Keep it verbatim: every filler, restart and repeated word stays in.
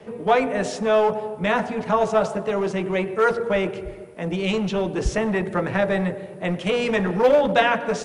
white as snow. Matthew tells us that there was a great earthquake, and the angel descended from heaven and came and rolled back the